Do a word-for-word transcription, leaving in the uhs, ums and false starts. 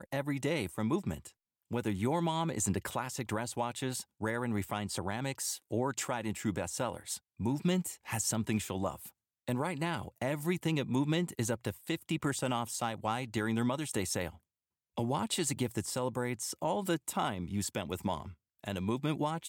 every day from Movement. Whether your mom is into classic dress watches, rare and refined ceramics, or tried and true bestsellers, Movement has something she'll love. And right now, everything at Movement is up to fifty percent off site-wide during their Mother's Day sale. A watch is a gift that celebrates all the time you spent with Mom, and a Movement watch